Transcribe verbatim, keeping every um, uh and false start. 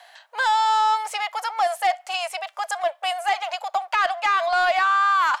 มึงชีวิตกูจะเหมือนเศรษฐีชีวิตกูจะเหมือนปรินเซสอย่างที่กูต้องการทุกอย่างเลยอ่ะ